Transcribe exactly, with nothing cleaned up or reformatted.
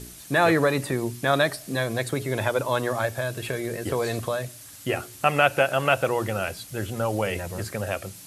Now you're ready to. Now next now next week you're going to have it on your iPad to show you, yes. so it in play. Yeah, I'm not that I'm not that organized. There's no way Never. it's going to happen.